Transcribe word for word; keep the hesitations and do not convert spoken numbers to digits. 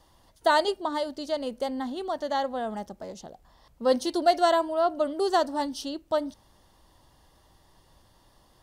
स्थानिक महायुतीच्या नेत्यांनाही मतदार वळवण्यात अपयश आलं। वंचित उमेदवारामुळे बंडू जाधवांची पंच